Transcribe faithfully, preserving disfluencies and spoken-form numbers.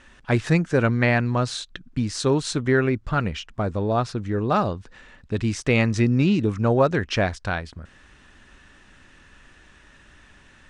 I think that a man must be so severely punished by the loss of your love that he stands in need of no other chastisement.